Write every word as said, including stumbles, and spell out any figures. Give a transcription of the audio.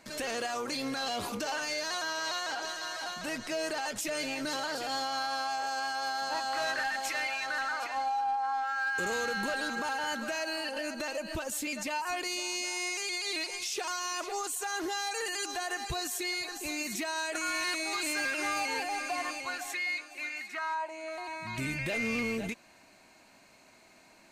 تراوړي نه خدایا د کراچینا رور ګل بادر در پسې جاړي شام سحر در پسې جاړي دیدن